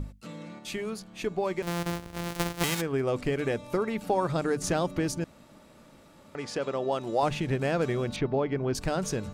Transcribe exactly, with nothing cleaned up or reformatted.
Choose Sheboygan. Conveniently located at thirty-four hundred South Business, twenty-seven oh one Washington Avenue in Sheboygan, Wisconsin.